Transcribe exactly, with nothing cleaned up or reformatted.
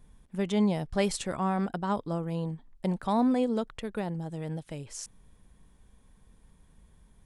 Virginia placed her arm about Laureen and calmly looked her grandmother in the face.